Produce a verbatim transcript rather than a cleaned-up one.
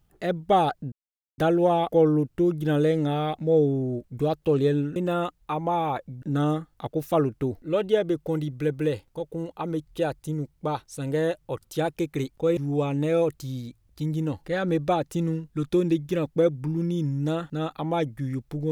eba dalua kolutu jinalenga mou dua toliel ina ama na aku falutu. Lɔdia be kondi blɛblɛ kɔkun ame kia tinu kpa sangɛ ɔtia kekle kɔe yuanɛ ɔti tinginɔ. Kɛ ame ba tinu loto nde gyina kpɛ bluni na na ama juyu pugu